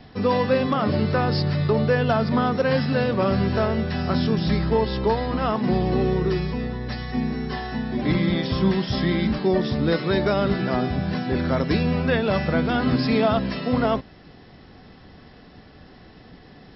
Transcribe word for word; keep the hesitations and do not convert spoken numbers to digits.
De mantas, donde las madres levantan a sus hijos con amor y sus hijos les regalan del jardín de la fragancia una